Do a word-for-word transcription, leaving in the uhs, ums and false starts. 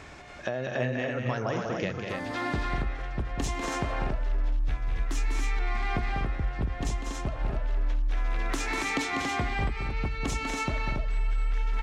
and, and, and my life again. again.